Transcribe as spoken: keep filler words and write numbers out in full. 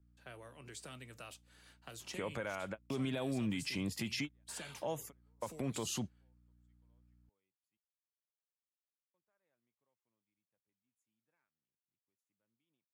che opera dal duemilaundici in Sicilia, offre appunto supporto